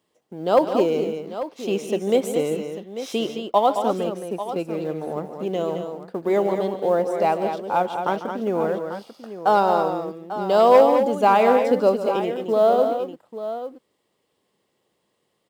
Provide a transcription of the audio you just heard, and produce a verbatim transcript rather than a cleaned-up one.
no, no kids, no kids. She's submissive. submissive. She also, also makes six also figures or more, you know, career woman or established entrepreneur. entrepreneur. Um, um, no, no desire to go to any club. Any club.